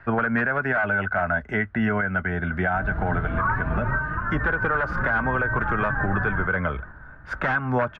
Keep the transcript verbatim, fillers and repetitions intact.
അതുപോലെ നിരവധി ആളുകൾക്കാണ് എ ടി ഒ എന്ന പേരിൽ വ്യാജ കോളുകൾ ലഭിക്കുന്നത്. ഇത്തരത്തിലുള്ള സ്കാമുകളെ കുറിച്ചുള്ള കൂടുതൽ വിവരങ്ങൾ സ്കാം വാച്ച്